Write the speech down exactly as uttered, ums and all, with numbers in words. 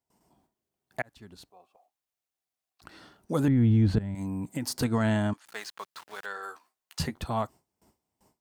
at your disposal. Whether you're using Instagram, Facebook, Twitter, TikTok,